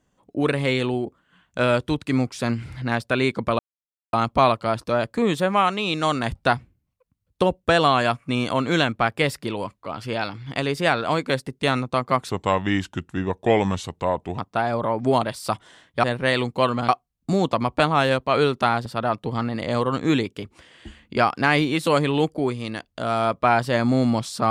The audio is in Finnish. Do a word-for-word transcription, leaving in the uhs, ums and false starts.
urheilututkimuksen näistä liigapelaajan palkaista. Ja kyllä se vaan niin on, että top-pelaajat niin on ylempää keskiluokkaa siellä. Eli siellä oikeasti tienataan kaksisataaviisikymmentä kolmesataatuhatta euroa vuodessa. Ja sen reilun kolme muutama pelaaja jopa yltää sadantuhannen euron ylikin. Ja näihin isoihin lukuihin ö, pääsee muun muassa